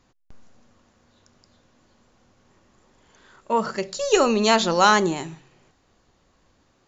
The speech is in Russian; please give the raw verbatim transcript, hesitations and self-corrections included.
ох какие у меня желания